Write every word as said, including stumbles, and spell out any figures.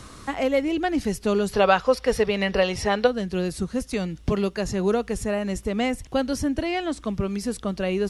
El edil manifestó los trabajos que se vienen realizando dentro de su gestión, por lo que aseguró que será en este mes cuando se entreguen los compromisos contraídos